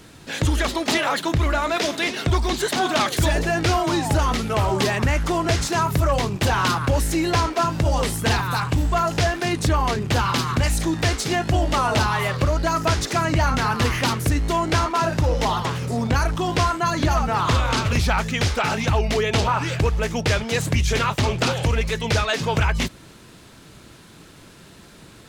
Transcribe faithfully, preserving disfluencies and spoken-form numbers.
Současnou přirážkou prodáme boty, dokonce s podrážkou. Přede mnou i za mnou je nekonečná fronta. Posílám vám pozdrav, tak uvalte mi jointa. Neskutečně pomalá je prodavačka Jana, nechám si to namarkovat u narkomana Jana. Lyžáky utáhlí a u moje noha, od pleku ke mně spíčená fronta. Turniketum daleko vrátí.